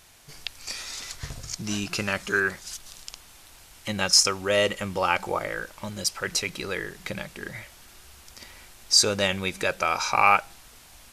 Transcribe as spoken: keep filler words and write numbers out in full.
the connector, and that's the red and black wire on this particular connector. So then we've got the hot